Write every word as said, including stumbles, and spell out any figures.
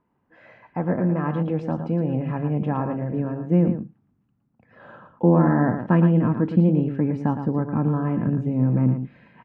Ever imagined yourself doing and having a job interview on Zoom? Or finding an opportunity for yourself to work online on Zoom and